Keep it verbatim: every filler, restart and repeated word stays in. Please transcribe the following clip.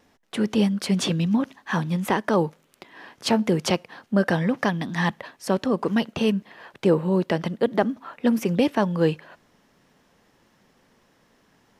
Chu Tiên chương chín mươi mốt, hảo nhân dã cầu. Trong tử trạch, mưa càng lúc càng nặng hạt, gió thổi cũng mạnh thêm. Tiểu Hôi toàn thân ướt đẫm, lông dính bết vào người.